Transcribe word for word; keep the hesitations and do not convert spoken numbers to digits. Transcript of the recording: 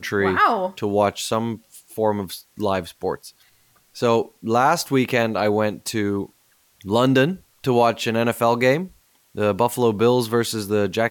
country wow. to watch some form of live sports. So last weekend I went to London to watch an N F L game, the Buffalo Bills versus the Jacksonville